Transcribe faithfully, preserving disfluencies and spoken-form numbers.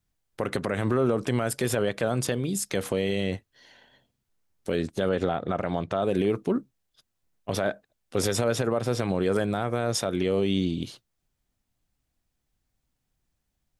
Porque, por ejemplo, la última vez que se había quedado en semis, que fue, pues ya ves, la, la remontada de Liverpool. O sea, pues esa vez el Barça se murió de nada, salió y